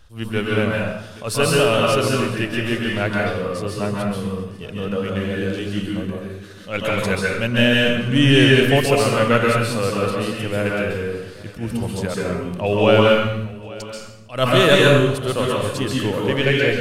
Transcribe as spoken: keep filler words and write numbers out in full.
Vi bliver ved med og selvom det, det, det er virkelig mærkeligt, og så snakker vi noget, ja, noget, der egentlig er lidt ligegyldigt, og alt kommer til det. Men øh, vi fortsætter med at gøre det, så det kan være et, et boost-rum til jer. Og, øh, og der er flere, jeg støtter os på Mathias K, og det er vi rigtig, rigtig